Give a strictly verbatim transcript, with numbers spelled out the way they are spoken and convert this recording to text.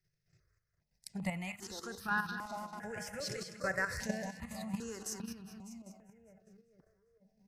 Und der nächste Schritt war, wo ich wirklich überdachte,